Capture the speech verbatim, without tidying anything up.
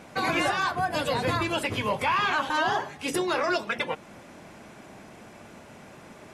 Quizá nos sentimos equivocados, ¿no? Quizá un error lo comete por...